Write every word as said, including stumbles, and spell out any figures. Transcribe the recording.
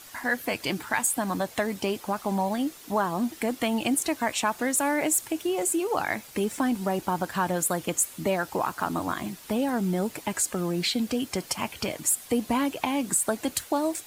Perfect. Impress them on the third date guacamole? Well, good thing Instacart shoppers are as picky as you are. They find ripe avocados like it's their guac on the line. They are milk expiration date detectives. They bag eggs like the twelve